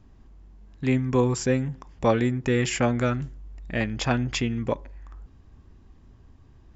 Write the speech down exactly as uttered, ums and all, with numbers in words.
Lim Bo Seng Paulin Tay Straughan and Chan Chin Bock